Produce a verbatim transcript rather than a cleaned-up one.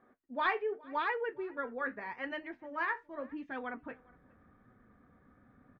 Why do? Why would we reward that? And then there's the last little piece I want to put.